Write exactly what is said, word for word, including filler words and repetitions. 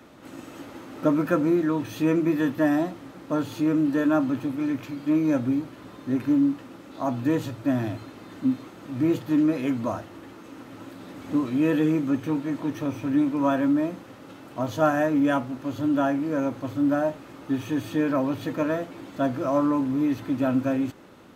कभी कभी लोग सीएम भी देते हैं, पर सीएम देना बच्चों के लिए ठीक नहीं है अभी, लेकिन आप दे सकते हैं बीस दिन में एक बार। तो ये रही बच्चों की कुछ हौसलों के बारे में। आशा है ये आपको पसंद आएगी। अगर पसंद आए तो इसे शेयर अवश्य करें ताकि और लोग भी इसकी जानकारी